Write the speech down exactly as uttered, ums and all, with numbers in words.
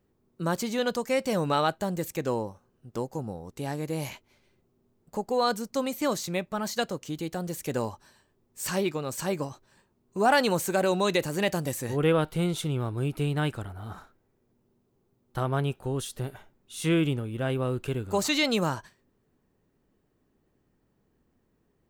街中の時計店を回ったんですけど、どこもお手上げで、ここはずっと店を閉めっぱなしだと聞いていたんですけど、最後の最後、藁にもすがる思いで訪ねたんです。俺は店主には向いていないからな。たまにこうして修理の依頼は受けるが。ご主人には